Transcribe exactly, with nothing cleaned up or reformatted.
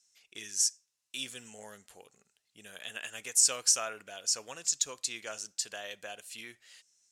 is even more important, you know, and, and I get so excited about it. So I wanted to talk to you guys today about a few